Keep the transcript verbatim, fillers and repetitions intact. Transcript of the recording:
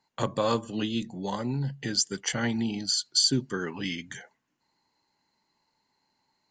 Above League One is the Chinese Super League.